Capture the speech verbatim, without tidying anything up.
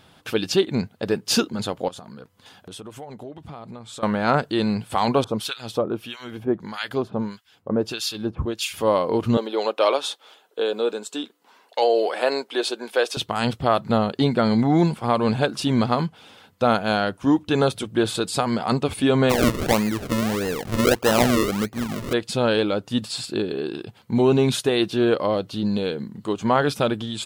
kvaliteten af den tid, man så bruger sammen med. Så du får en gruppepartner, som er en founder, som selv har solgt et firma. Vi fik Michael, som var med til at sælge Twitch for otte hundrede millioner dollars, noget af den stil. Og han bliver så din faste sparringspartner en gang om ugen, for har du en halv time med ham. Der er group dinners, du bliver sat sammen med andre firmaer, for en down med din vektor, eller dit øh, modningsstadie og din øh, go-to-market-strategi.